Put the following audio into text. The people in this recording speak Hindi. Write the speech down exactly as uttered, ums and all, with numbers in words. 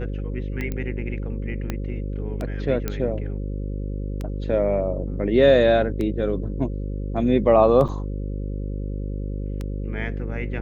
दो हज़ार चौबीस में ही मेरी डिग्री कंप्लीट हुई थी, तो मैं अच्छा अभी अच्छा ज्वाइन किया हूँ। अच्छा, बढ़िया है यार, टीचर हो तुम, हमें भी पढ़ा दो। मैं तो भाई